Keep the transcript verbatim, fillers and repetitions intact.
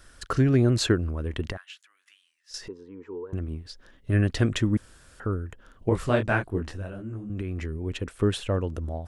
was clearly uncertain whether to dash through these, his usual enemies, in an attempt to reach the herd, or fly backward to that unknown danger which had first startled them all.